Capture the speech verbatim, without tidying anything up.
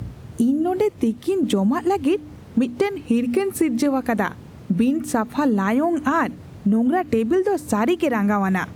ᱤᱧ ᱱᱚᱰᱮ ᱛᱤᱠᱤᱱ ᱡᱚᱢᱟᱜ ᱞᱟᱹᱜᱤᱫ ᱢᱤᱫᱴᱟᱝ ᱦᱤᱨᱠᱟᱹᱧ ᱥᱤᱨᱡᱟᱹᱣ ᱟᱠᱟᱫᱟ ᱾ ᱵᱤᱱ ᱥᱟᱯᱷᱟ ᱞᱟᱭᱚᱝ ᱟᱨ ᱱᱚᱝᱨᱟ ᱴᱮᱵᱤᱞ ᱫᱚ ᱥᱟᱹᱨᱤᱜᱮ ᱨᱟᱸᱜᱟᱣᱟᱱᱟᱜ ᱾